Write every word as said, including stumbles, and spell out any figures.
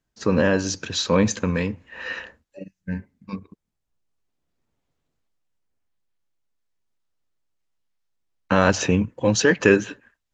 né? As expressões também. Né? Ah, sim, com certeza.